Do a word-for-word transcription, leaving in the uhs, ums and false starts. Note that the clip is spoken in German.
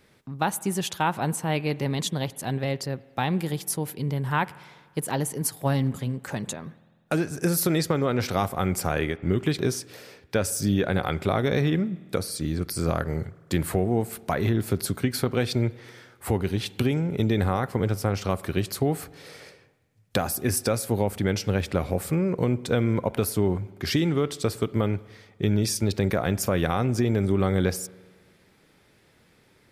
Was diese Strafanzeige der Menschenrechtsanwälte beim Gerichtshof in Den Haag jetzt alles ins Rollen bringen könnte. Also es ist zunächst mal nur eine Strafanzeige. Möglich ist, dass sie eine Anklage erheben, dass sie sozusagen den Vorwurf Beihilfe zu Kriegsverbrechen vor Gericht bringen in Den Haag vom Internationalen Strafgerichtshof. Das ist das, worauf die Menschenrechtler hoffen. Und ähm, ob das so geschehen wird, das wird man in den nächsten, ich denke, ein, zwei Jahren sehen, denn so lange lässt